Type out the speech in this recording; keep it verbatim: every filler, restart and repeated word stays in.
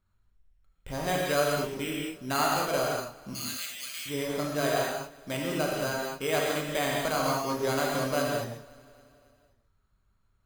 ਠਹਿਰ ਜਾ ਛੋਟੀ, ਨਾ ਘਬਰਾ। ਦੇਵ ਸਮਝਾਇਆ, ਮੈਨੂੰ ਲੱਗਦਾ ਇਹ ਆਪਣੇ ਭੈਣ ਭਰਾਵਾਂ ਕੋਲ ਜਾਣਾ ਚਾਹੁੰਦਾ ਹੈ।